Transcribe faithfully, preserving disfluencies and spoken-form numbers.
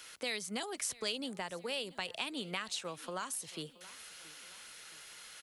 There is no explaining that away by any natural philosophy.